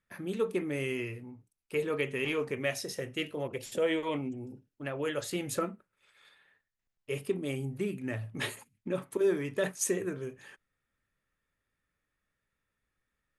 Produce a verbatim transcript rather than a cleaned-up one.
A mí lo que me, que es lo que te digo que me hace sentir como que soy un, un abuelo Simpson, es que me indigna. No puedo evitar ser